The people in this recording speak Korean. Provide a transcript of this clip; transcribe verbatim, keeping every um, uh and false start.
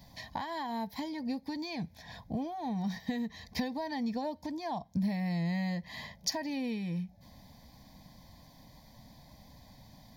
아, 팔육육구 님, 오, 결과는 이거였군요. 네, 철이